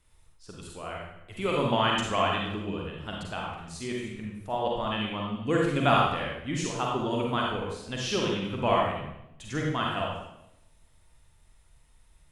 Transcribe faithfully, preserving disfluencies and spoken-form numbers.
said the squire. "If you have a mind to ride into the wood and hunt about and see if you can fall upon anyone lurking about there, you shall have the loan of my horse and a shilling into the bargain to drink my health."